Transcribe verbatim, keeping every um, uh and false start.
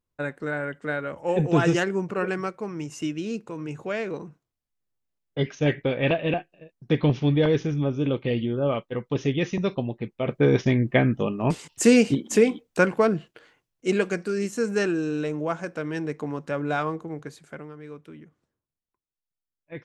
Claro, claro, claro. O, o hay Entonces, algún problema con mi C D, con mi juego. exacto, era, era, eh, te confundía a veces más de lo que ayudaba, pero pues seguía siendo como que parte de ese encanto, ¿no? Sí, sí, Y, tal cual. Y lo que tú dices del lenguaje también, de cómo te hablaban como que si fuera un amigo tuyo.